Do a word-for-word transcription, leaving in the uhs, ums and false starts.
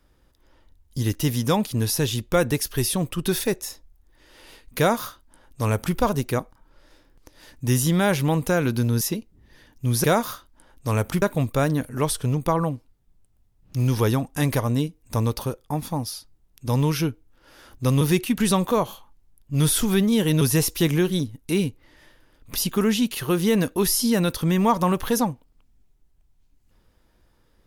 Il est évident qu'il ne s'agit pas d'expressions toutes faites, car, dans la plupart des cas, des images mentales de nos essais nous car, dans la plupart accompagnent lorsque nous parlons. Nous nous voyons incarnés dans notre enfance, dans nos jeux, dans nos vécus plus encore. Nos souvenirs et nos espiègleries et, psychologiques, reviennent aussi à notre mémoire dans le présent.